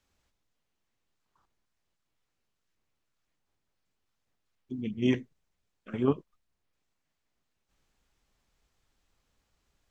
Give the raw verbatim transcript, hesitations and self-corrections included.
جميل. ايوه.